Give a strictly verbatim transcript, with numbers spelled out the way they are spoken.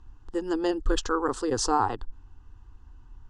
Then the men pushed her roughly aside.